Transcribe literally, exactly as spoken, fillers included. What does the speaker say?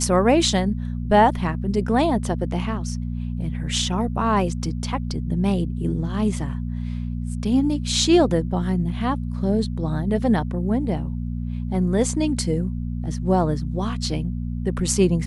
oration, Beth happened to glance up at the house, and her sharp eyes detected the maid, Eliza, standing shielded behind the half-closed blind of an upper window, and listening to, as well as watching, the proceedings